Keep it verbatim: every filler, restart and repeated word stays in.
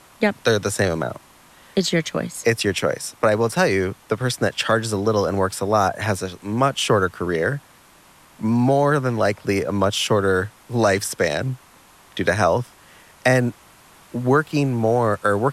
Yep. They're the same amount. It's your choice. It's your choice. But I will tell you, the person that charges a little and works a lot has a much shorter career, more than likely a much shorter lifespan due to health, and working more or working